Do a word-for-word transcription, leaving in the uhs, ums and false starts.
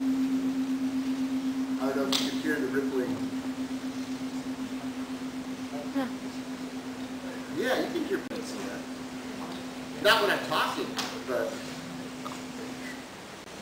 I don't know if you can hear the rippling. Huh. Yeah, you can hear pizza. Not when I'm talking, but...